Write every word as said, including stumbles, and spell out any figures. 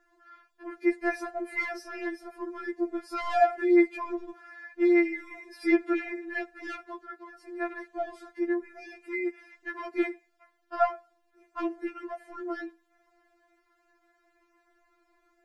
Porque está esa confianza y esa forma de conversar, de hecho, y siempre me pelear contra con enseñarle cosas, tiene una idea que yo creo que aunque no es la forma